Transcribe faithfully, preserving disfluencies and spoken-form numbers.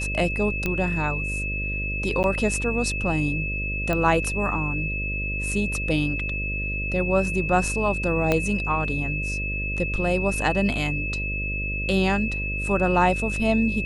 sounds echoed through the house. The orchestra was playing, the lights were on, seats banged. There was the bustle of the rising audience. The play was at an end, and, for the life of him, he